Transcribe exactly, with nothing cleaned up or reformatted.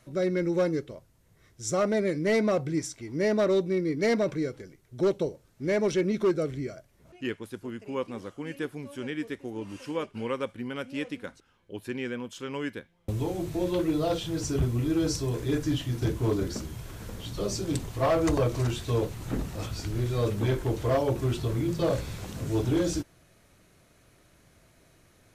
наименувањето. За мене нема блиски, нема роднини, нема пријатели. Готово. Не може никој да влијае. Иако се повикуваат на законите, функционерите кога одлучуваат мора да применат и етика, оцени еден од членовите. На многу подобри начини се регулира со етичките кодекси. Што се ни правила кои што се виделат неко право кои што меѓутоа во одредени